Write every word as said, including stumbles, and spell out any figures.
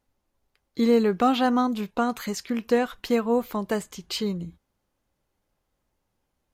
Il est le benjamin du peintre et sculpteur Piero Fantastichini.